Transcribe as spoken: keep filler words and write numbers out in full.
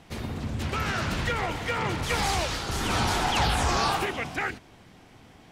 Go, go, go! Keep attention!